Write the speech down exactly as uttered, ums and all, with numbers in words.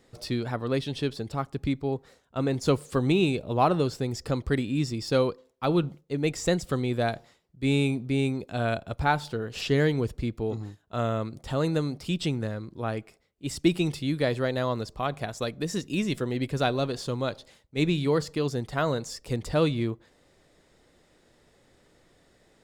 to have relationships and talk to people. Um, and so for me, a lot of those things come pretty easy. So I would, it makes sense for me that being, being a, a pastor, sharing with people, mm-hmm. um, telling them, teaching them, like speaking to you guys right now on this podcast, like this is easy for me because I love it so much. Maybe your skills and talents can tell you,